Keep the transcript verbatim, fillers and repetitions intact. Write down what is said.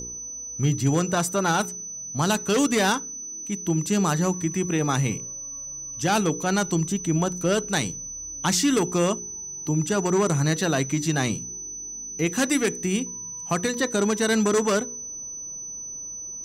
मी जिवंत असतानाच मला कळू द्या की तुमचे माझ्यावर किती प्रेम आहे. ज्या लोकांना तुमची किंमत कळत नाही अशी लोक तुमच्याबरोबर राहण्याच्या लायकीची नाही. एखादी व्यक्ती हॉटेलच्या कर्मचाऱ्यांबरोबर